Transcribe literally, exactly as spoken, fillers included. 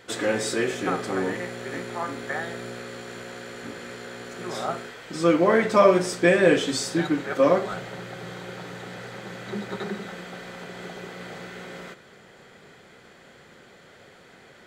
Just gonna say shit to him. He's like, why are you talking Spanish, you stupid fuck?